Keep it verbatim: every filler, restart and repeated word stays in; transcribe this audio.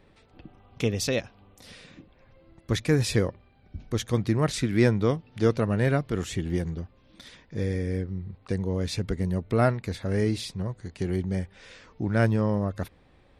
¿Qué desea? Pues ¿qué deseo? Pues continuar sirviendo de otra manera, pero sirviendo. Eh, tengo ese pequeño plan que sabéis, ¿no? Que quiero irme un año a